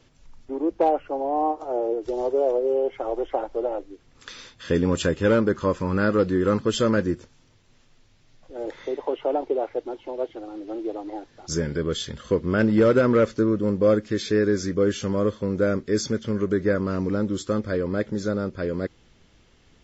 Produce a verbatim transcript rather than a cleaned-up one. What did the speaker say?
درود بر شما جناب آقای شهاب شهزاده عزیز. خیلی متشکرم. به کافه هنر رادیو ایران خوش آمدید. خیلی خوشحالم که در خدمت شما و شنوندگان گرامی هستم. زنده باشین. خب من یادم رفته بود اون بار که شعر زیبای شما رو خوندم اسمتون رو بگم. معمولا دوستان پیامک میزنن، پیامک